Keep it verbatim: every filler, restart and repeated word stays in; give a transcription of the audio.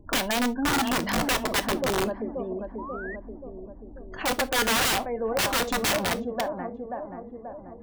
ก่อนหน้านี้ก็เห็นทำเป็นปกติดีใครจะไปรู้ไปรู้เราคิดแบบนั้นคิดแบบนั้นคิดแบบนั้นคิดแบบนั้น